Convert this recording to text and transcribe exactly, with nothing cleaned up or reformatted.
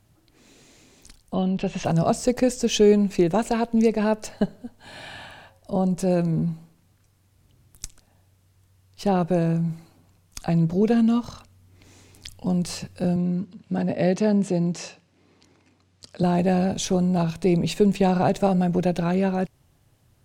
Und das ist an der Ostseeküste schön, viel Wasser hatten wir gehabt. Und ähm, ich habe einen Bruder noch und ähm, meine Eltern sind leider schon nachdem ich fünf Jahre alt war und mein Bruder drei Jahre alt,